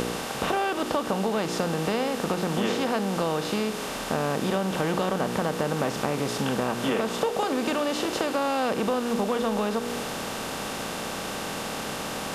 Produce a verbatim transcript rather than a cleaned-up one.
팔월부터 경고가 있었는데 그것을 무시한 예. 것이 어, 이런 결과로 나타났다는 말씀 알겠습니다. 예. 그러니까 수도권 위기론의 실체가 이번 보궐선거에서